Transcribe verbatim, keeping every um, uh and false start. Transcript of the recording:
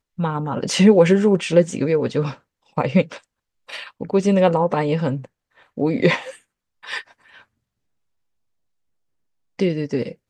妈妈了。其实我是入职了几个月我就怀孕了，我估计那个老板也很无语。对对对，